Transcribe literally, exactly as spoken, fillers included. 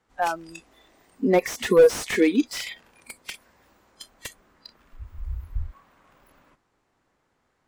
um, next to a street.